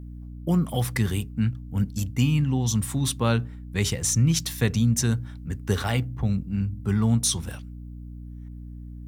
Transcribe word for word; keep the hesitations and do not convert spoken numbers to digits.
Unaufgeregten und ideenlosen Fußball, welcher es nicht verdiente, mit drei Punkten belohnt zu werden.